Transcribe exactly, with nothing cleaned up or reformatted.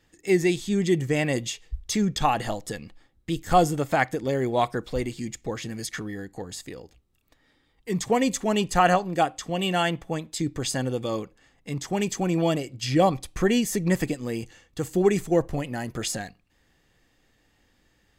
is a huge advantage to Todd Helton because of the fact that Larry Walker played a huge portion of his career at Coors Field. In twenty twenty, Todd Helton got twenty-nine point two percent of the vote. In twenty twenty-one, it jumped pretty significantly to forty-four point nine percent.